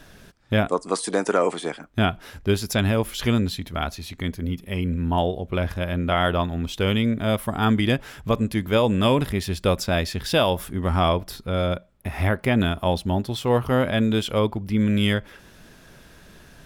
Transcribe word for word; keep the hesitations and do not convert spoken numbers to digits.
Ja. Wat, wat studenten daarover zeggen. Ja, dus het zijn heel verschillende situaties. Je kunt er niet één mal op leggen en daar dan ondersteuning uh, voor aanbieden. Wat natuurlijk wel nodig is, is dat zij zichzelf überhaupt uh, herkennen als mantelzorger en dus ook op die manier